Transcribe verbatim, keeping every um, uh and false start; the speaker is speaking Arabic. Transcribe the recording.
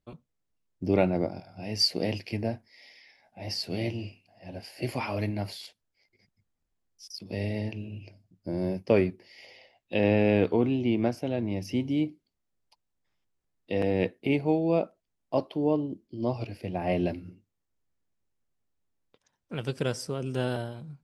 دور انا بقى، عايز سؤال كده، عايز سؤال يلففه حوالين نفسه. سؤال. آه طيب. آه قول لي مثلا يا سيدي، آه ايه هو اطول نهر في العالم؟ على فكرة السؤال ده